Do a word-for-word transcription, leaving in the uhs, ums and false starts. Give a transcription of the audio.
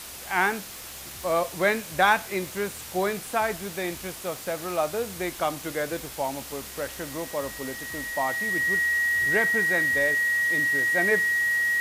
and uh, when that interest coincides with the interests of several others, they come together to form a pressure group or a political party which would represent their interests. And if